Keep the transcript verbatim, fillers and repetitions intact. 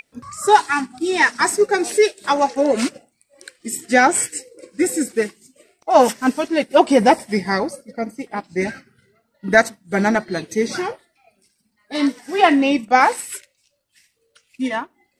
So I'm here. As you can see, our home is just, this is the, oh, unfortunately, okay, that's the house. You can see up there, that banana plantation. And we are neighbors here.